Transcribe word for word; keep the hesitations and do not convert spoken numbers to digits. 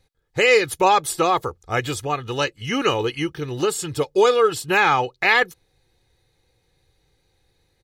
Hey, it's Bob Stauffer. I just wanted to let you know that you can listen to Oilers Now ad